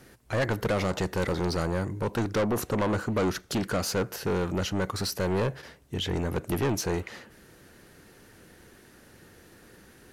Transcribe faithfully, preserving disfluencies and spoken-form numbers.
A jak wdrażacie te rozwiązania? Bo tych jobów to mamy chyba już kilkaset w naszym ekosystemie, jeżeli nawet nie więcej.